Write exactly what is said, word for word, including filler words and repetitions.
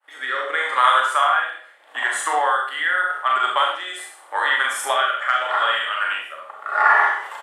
The openings on either side, you can store gear under the bungees or even slide a paddle blade underneath them.